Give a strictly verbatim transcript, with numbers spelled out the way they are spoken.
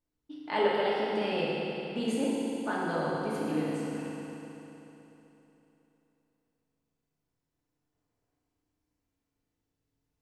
A lo que la gente dice cuando dice que viene a cenar.